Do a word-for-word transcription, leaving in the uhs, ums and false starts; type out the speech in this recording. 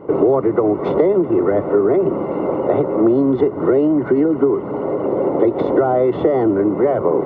The water don't stand here after rain. That means it drains real good. Takes dry sand and gravel